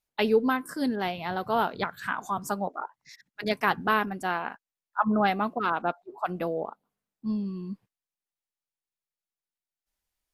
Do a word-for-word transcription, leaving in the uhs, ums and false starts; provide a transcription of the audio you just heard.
อายุมากขึ้น อะไรอย่างเงี้ย แล้วก็อยากหาความสงบอะ บรรยากาศบ้านมันจะอำนวยมากกว่าแบบอยู่คอนโดอะ อืม